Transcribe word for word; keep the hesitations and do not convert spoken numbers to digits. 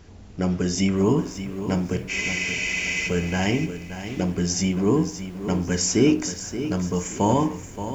number zero, number nine, number zero, number six, number four,